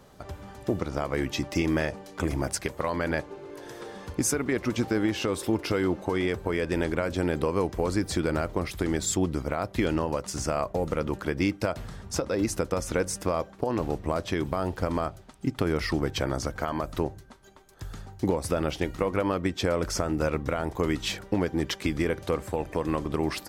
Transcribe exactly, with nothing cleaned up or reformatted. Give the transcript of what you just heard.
ubrzavajući time klimatske promene. Iz Srbije čućete više o slučaju koji je pojedine građane doveo u poziciju da nakon što im je sud vratio novac za obradu kredita, sada ista ta sredstva ponovo plaćaju bankama i to još uvećana za kamatu. Gost današnjeg programa bit će Aleksandar Branković, umetnički direktor folklornog društva